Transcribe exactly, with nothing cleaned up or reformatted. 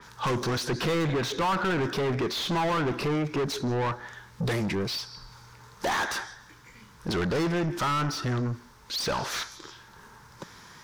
hopeless. The cave gets darker, the cave gets smaller, the cave gets more dangerous. That is where David finds himself.